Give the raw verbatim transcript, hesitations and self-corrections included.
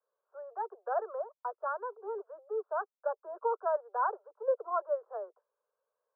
सुदक दर में अचानक भेल वृद्धि सँ कतेको कर्जदार विचलित भऽ गेल छथि।